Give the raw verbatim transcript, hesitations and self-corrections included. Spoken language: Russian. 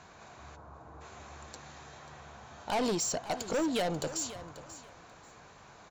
алиса открой яндекс